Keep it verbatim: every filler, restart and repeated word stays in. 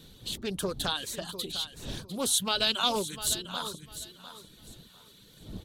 Ich bin total fertig. Muss mal ein Auge zumachen.